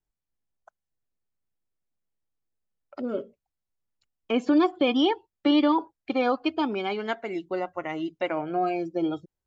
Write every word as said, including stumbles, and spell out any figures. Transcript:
Mm, Es una serie, pero creo que también hay una película por ahí, pero no es de los